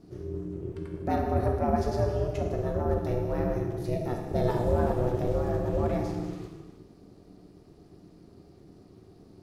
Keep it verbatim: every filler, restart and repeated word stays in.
Pero por ejemplo, a veces es mucho tener noventa y nueve, de la uno a la noventa y nueve memorias.